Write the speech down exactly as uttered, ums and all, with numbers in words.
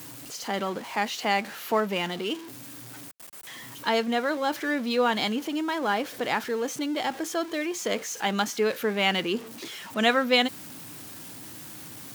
It's titled hashtag for vanity. I have never left a review on anything in my life, but after listening to episode thirty-six, I must do it for vanity. Whenever vanity...